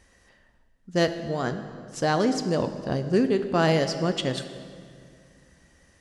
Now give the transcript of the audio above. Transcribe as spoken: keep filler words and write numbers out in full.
That one, Sally's milk diluted by as much as